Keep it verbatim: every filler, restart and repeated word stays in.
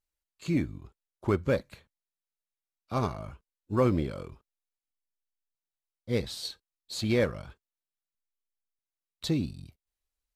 Q. Quebec. R. Romeo. S. Sierra. T.